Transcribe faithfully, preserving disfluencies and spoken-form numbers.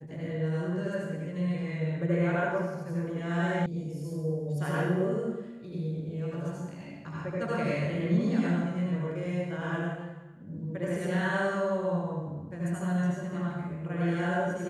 El adulto es el que tiene que bregar por su seguridad y su salud y, y otros eh, aspectos que el niño no tiene por qué estar presionado pensando en esos temas que en realidad sí